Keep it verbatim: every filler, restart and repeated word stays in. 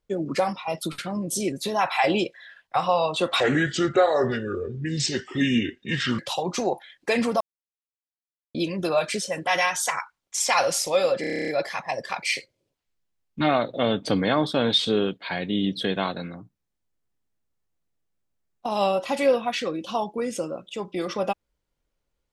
就五张牌组成你自己的最大牌力，然后就牌力最大的那个人，并且可以一直投注跟注到赢得之前大家下下的所有这个卡牌的卡池。那呃，怎么样算是牌力最大的呢？呃，它这个的话是有一套规则的，就比如说当